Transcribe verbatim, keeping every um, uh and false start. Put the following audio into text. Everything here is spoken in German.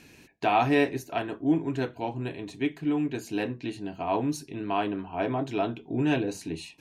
Daher ist eine ununterbrochene Entwicklung des ländlichen Raums in meinem Heimatland unerlässlich.